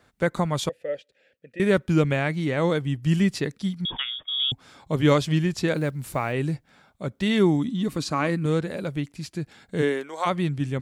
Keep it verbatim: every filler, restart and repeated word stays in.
Hvad kommer så først? Men det, der bider mærke i, er jo, at vi er villige til at give dem, og vi er også villige til at lade dem fejle. Og det er jo i og for sig noget af det allervigtigste. Øh, nu har vi en William